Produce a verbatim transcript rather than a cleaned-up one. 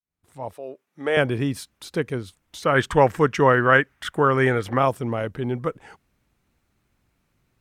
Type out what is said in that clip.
Fuffle. Man, did he stick his size twelve FootJoy right squarely in his mouth, in my opinion. But